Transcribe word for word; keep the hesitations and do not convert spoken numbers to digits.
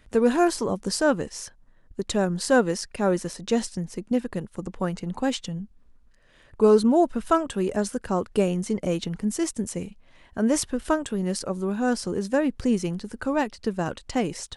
The rehearsal of the service. The term service carries a suggestion significant for the point in question, grows more perfunctory as the cult gains in age and consistency, and this perfunctoriness of the rehearsal is very pleasing to the correct devout taste.